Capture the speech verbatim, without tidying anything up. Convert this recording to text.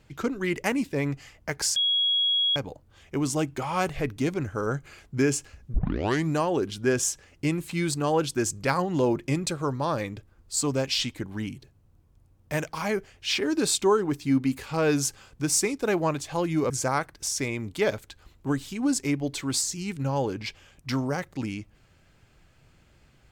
She couldn't read anything except the Bible. It was like God had given her this knowledge, this infused knowledge, this download into her mind so that she could read. And I share this story with you because the saint that I want to tell you exact same gift, where he was able to receive knowledge directly